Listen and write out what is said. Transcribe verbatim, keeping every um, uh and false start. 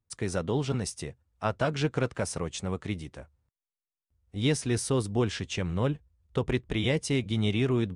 задолженности, а также краткосрочного кредита. Если эс о эс больше, чем ноль, то предприятие генерирует